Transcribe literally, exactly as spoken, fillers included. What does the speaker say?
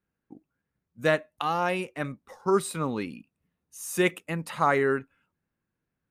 that I am personally sick and tired